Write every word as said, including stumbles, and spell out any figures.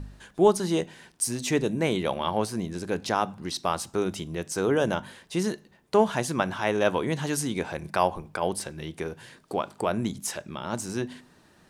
不过这些职缺的内容啊，或是你的这个 job responsibility， 你的责任啊，其实都还是蛮 high level， 因为它就是一个很高很高层的一个管管理层嘛，它只是